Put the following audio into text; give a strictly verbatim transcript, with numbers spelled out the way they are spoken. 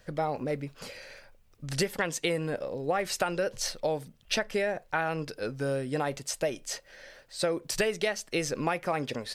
about maybe the difference in life standards of Czechia and the United States. So today's guest is Michael Angerus.